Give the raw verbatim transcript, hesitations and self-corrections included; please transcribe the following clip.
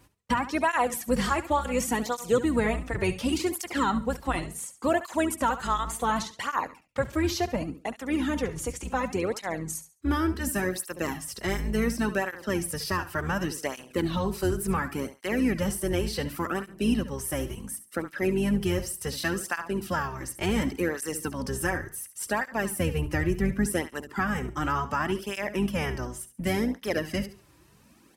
Pack your bags with high-quality essentials you'll be wearing for vacations to come with Quince. Go to quince.com slash pack for free shipping and three sixty-five day returns. Mom deserves the best, and there's no better place to shop for Mother's Day than Whole Foods Market. They're your destination for unbeatable savings, from premium gifts to show-stopping flowers and irresistible desserts. Start by saving thirty-three percent with Prime on all body care and candles. Then get a fifty